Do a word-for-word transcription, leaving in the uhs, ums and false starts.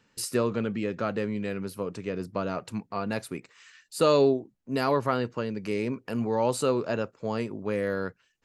still going to be a goddamn unanimous vote to get his butt out to, uh, next week. So now we're finally playing the game, and we're also at a point where